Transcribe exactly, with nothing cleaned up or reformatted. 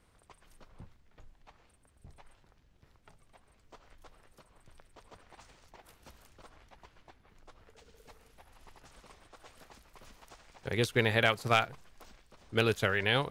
I guess we're going to head out to that military now